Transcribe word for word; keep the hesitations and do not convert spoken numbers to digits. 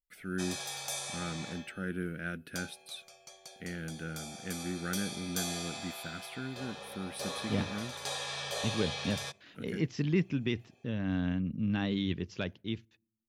through um, and try to add tests and um, and rerun it, and then will it be faster that for subsequent yeah. runs? It will, yes. Okay. It's a little bit uh, naive. It's like if